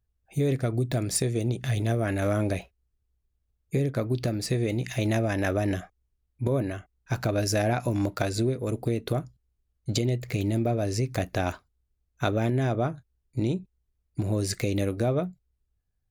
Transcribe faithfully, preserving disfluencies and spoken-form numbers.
Yoweri Kaguta Museveni aine abaana bangahe? Yoweri Kaguta Museveni aine abaana bana, boona akabazaara omu mukazi we orikwetwa Janet Kainembabazi Kataaha. Abaana aba ni Muhoozi Kainerugaba,